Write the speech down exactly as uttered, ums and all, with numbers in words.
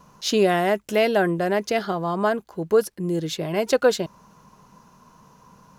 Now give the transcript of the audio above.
शिंयाळ्यांतलें लंडनाचें हवामान खूबच निर्शेणेचें कशें.